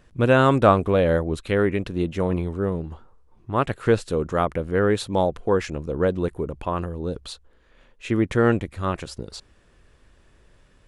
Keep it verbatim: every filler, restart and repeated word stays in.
Madame Danglars was carried into the adjoining room. Monte Cristo dropped a very small portion of the red liquid upon her lips. She returned to consciousness.